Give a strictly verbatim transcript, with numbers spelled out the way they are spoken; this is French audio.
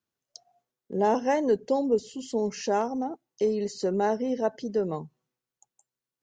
La reine tombe sous son charme et ils se marient rapidement.